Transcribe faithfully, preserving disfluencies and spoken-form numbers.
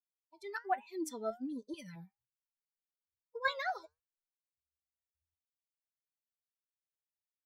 I do not want him to love me either. Why not?